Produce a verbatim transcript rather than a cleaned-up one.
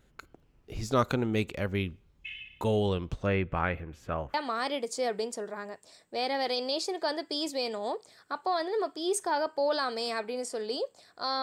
he's not going to make every goal and play by himself. மாறிடுச்சு அப்படினு சொல்றாங்க. வேற வேற நேஷனுக்கு வந்து பீஸ் வேணும். அப்போ வந்து நம்ம பீஸ்க்காக போலாமே அப்படினு சொல்லி